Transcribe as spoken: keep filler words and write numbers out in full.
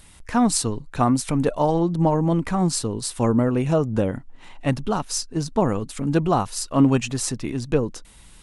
Council comes from the old Mormon councils formerly held there, and Bluffs is borrowed from the bluffs on which the city is built.